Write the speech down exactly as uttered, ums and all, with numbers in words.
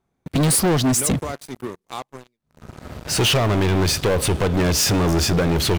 сложности. США намерены ситуацию поднять на заседании в